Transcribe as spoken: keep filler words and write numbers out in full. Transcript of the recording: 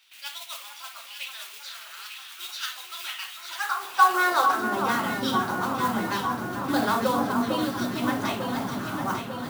แล้วปรากฏว่าพอตอนที่ไปเจอลูกค้าลูกค้าเขาก็เหมือนแบบก็ต้องต้องหน้าเราทำมารยาทอะพี่แต่ว่าเหมือนแบบเหมือนเราโดนทำให้รู้สึกไม่มั่นใจด้วยแหละค่ะว่า